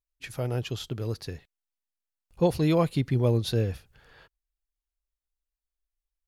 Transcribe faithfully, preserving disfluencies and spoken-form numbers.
financial stability. Hopefully you are keeping well and safe.